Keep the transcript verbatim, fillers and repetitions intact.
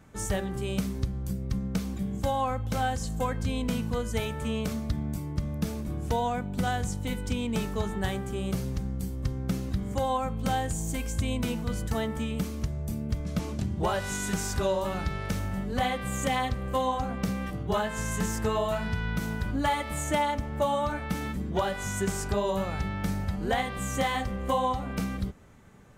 seventeen. four plus fourteen equals eighteen. four plus fifteen equals nineteen. four plus sixteen equals twenty. What's the score? Let's add four. What's the score? Let's add four. What's the score? Let's add four.